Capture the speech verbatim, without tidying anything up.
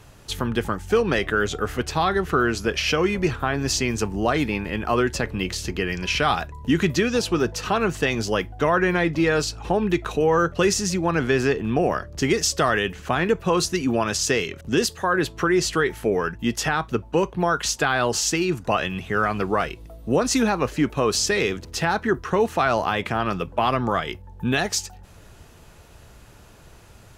from different filmmakers or photographers that show you behind the scenes of lighting and other techniques to getting the shot. You could do this with a ton of things like garden ideas, home decor, places you want to visit, and more. To get started, find a post that you want to save. This part is pretty straightforward. You tap the bookmark style save button here on the right. Once you have a few posts saved, tap your profile icon on the bottom right. Next,